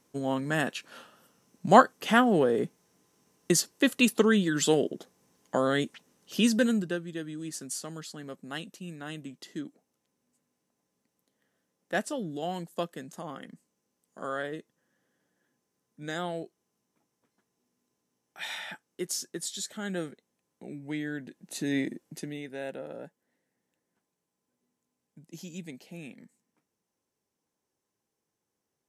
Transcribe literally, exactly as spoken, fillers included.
long match. Mark Calaway is fifty-three years old, alright? He's been in the W W E since SummerSlam of nineteen ninety-two. That's a long fucking time, alright? Now, it's it's just kind of weird to to me that uh he even came.